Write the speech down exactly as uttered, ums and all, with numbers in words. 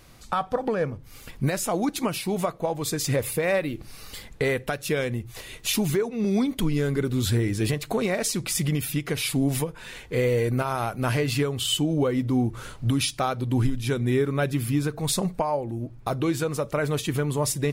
há problema. Nessa última chuva a qual você se refere, é, Tatiane, choveu muito em Angra dos Reis. A gente conhece o que significa chuva é, na, na região sul aí do, do estado do Rio de Janeiro, na divisa com São Paulo. Há dois anos atrás nós tivemos um acidente